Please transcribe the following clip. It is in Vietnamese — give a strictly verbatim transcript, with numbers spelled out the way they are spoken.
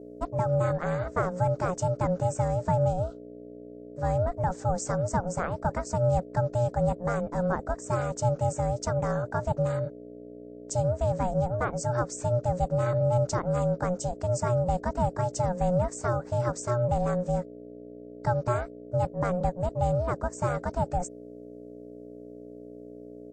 Đông Nam Á và vươn cả trên tầm thế giới với Mỹ. Với mức độ phủ sóng rộng rãi của các doanh nghiệp, công ty của Nhật Bản ở mọi quốc gia trên thế giới, trong đó có Việt Nam. Chính vì vậy những bạn du học sinh từ Việt Nam nên chọn ngành quản trị kinh doanh để có thể quay trở về nước sau khi học xong để làm việc, công tác. Nhật Bản được biết đến là quốc gia có thể tự